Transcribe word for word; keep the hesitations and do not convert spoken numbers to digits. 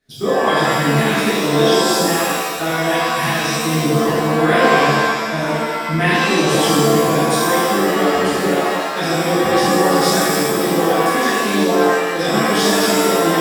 So I was wondering, how do you get delicious snack uh, that has a incredible uh, mouthfeel to it because it's right here in my personal as a meal replacement or as a snack as a protein bar. It tastes like quinoa. It's one hundred percent sunflower